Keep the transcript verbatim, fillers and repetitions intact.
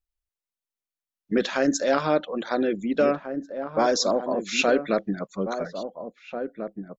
Mit Heinz Erhardt und Hanne Wieder war es auch auf Schallplatten erfolgreich.